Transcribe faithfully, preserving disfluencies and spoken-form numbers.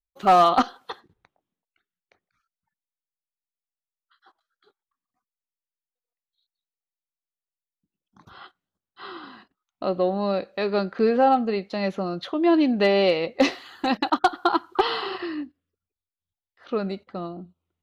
다. 아, 너무 약간 그 사람들 입장에서는 초면인데, 그러니까.